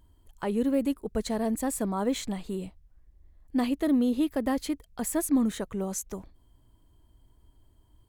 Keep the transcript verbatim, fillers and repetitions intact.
आयुर्वेदिक उपचारांचा समावेश नाहीये, नाहीतर मीही कदाचित असंच म्हणू शकलो असतो.